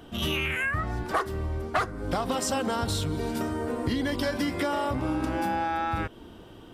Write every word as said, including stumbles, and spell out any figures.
Τα βάσανά σου είναι και δικά μου.